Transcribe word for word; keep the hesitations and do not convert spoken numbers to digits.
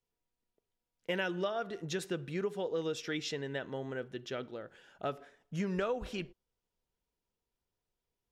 And I loved just the beautiful illustration in that moment of the juggler of, you know, he'd